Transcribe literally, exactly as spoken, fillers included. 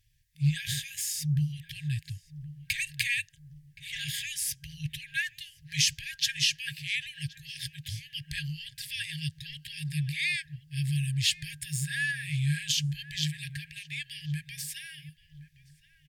יחס ברוטו נטו. כן, כן, יחס ברוטו נטו. משפט שנשמע כאילו לקוח מתחום הפירות והירקות או הדגים, אבל המשפט הזה יש בו בשביל הקבלנים הרבה בשר.